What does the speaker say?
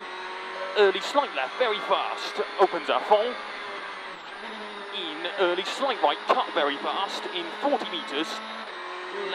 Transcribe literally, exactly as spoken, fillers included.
Early slight left, very fast, opens at full. In early slight right, cut very fast, in forty metres.